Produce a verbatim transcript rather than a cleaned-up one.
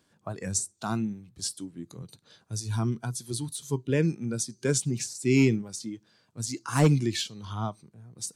weil erst dann bist du wie Gott. Also sie haben, er hat sie versucht zu verblenden, dass sie das nicht sehen, was sie, was sie eigentlich schon haben, ja, was